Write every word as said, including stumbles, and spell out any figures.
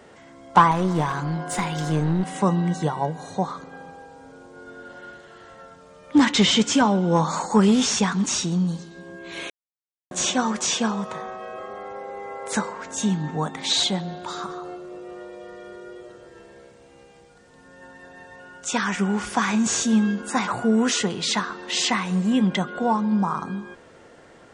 白杨在迎风摇晃，那只是叫我回想起你，悄悄地走进我的身旁。假如繁星在湖水上闪映着光芒，